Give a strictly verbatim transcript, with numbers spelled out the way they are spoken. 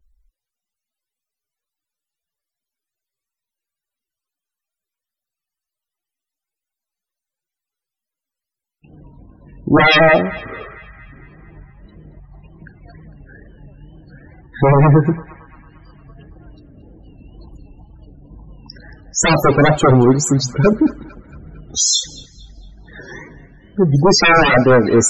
Sen fotoğraf çok vurursun cidden. Bir de şey vardı,